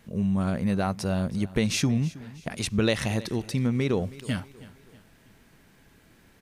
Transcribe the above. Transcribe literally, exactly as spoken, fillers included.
om uh, inderdaad uh, je pensioen, ja, is beleggen het ultieme middel. Ja.